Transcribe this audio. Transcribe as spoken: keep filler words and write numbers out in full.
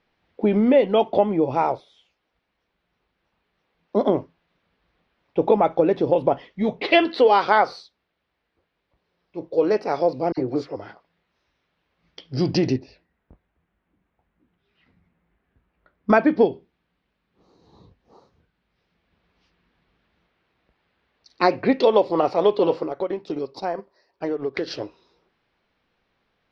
Queen May not come your house uh-uh. to come and collect your husband. You came to her house to collect her husband away from her. You did it. My people, I greet all of us and not all of us according to your time and your location.